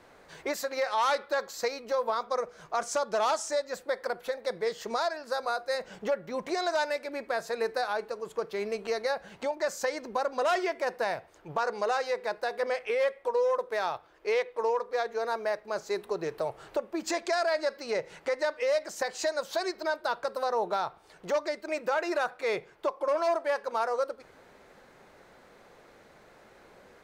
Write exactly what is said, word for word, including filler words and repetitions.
इसलिए आज तक सईद जो वहाँ पर अरसा दराज से जिस पे करप्शन के बेशुमार इल्ज़ाम आते हैं, जो ड्यूटियाँ लगाने के भी पैसे लेता है, आज तक उसको चेंज नहीं किया गया। क्योंकि सईद बरमला ये कहता है बरमला ये कहता है कि मैं एक करोड़ रुपया एक करोड़ रुपया जो है ना महकमा सेहत को देता हूँ। तो पीछे क्या रह जाती है कि जब एक सेक्शन अफसर इतना ताकतवर होगा जो कि इतनी दाढ़ी रख के तो करोड़ों रुपया कमा रहा होगा, तो